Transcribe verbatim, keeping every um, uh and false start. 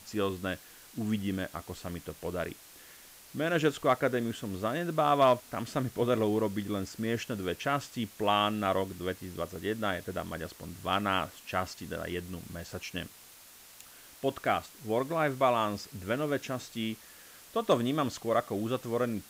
ambiciozne. Uvidíme, ako sa mi to podarí. Manažerskú akadémiu som zanedbával, tam sa mi podarilo urobiť len smiešne dve časti. Plán na rok dvetisícdvadsaťjeden je teda mať aspoň dvanásť častí, teda jednu mesačne. Podcast Work-Life Balance, dve nové časti. Toto vnímam skôr ako uzatvorený